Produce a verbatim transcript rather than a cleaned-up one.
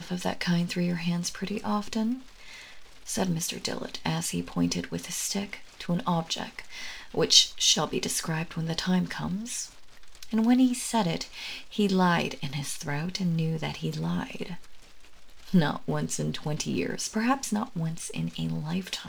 of that kind through your hands pretty often?" said Mister Dillett, as he pointed with his stick to an object which shall be described when the time comes. And when he said it, he lied in his throat and knew that he lied. "Not once in twenty years, perhaps not once in a lifetime,"